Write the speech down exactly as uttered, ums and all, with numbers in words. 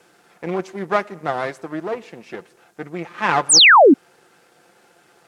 in which we recognize the relationships that we have with